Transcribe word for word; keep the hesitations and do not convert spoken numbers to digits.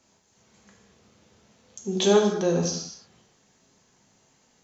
джаз дэнс